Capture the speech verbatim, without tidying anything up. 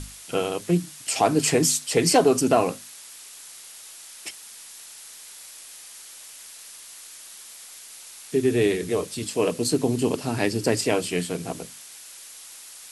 呃，被传的全全校都知道了。对对对，没有记错了，不是工作，他还是在校学生他们。